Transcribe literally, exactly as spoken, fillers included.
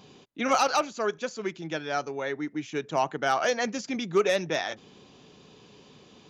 You know what? I'll, I'll just start with, just so we can get it out of the way, we, we should talk about, and, and this can be good and bad.